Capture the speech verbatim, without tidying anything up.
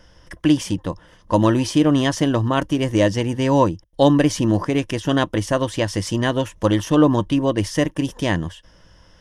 explícito, como lo hicieron y hacen los mártires de ayer y de hoy, hombres y mujeres que son apresados y asesinados por el solo motivo de ser cristianos.